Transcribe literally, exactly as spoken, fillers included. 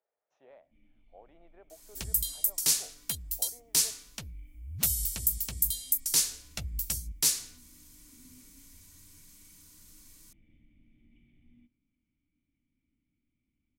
어린이들의 목소리를 반영하고 어린이들의